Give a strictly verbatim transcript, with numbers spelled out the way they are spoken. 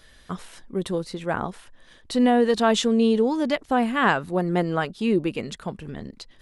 "Enough," retorted Ralph, "to know that I shall need all the depth I have when men like you begin to compliment.